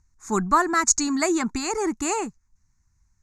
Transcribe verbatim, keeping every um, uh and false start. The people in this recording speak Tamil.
ஃபுட்பால் மேட்ச் டீம்ல என் பேர் இருக்கே.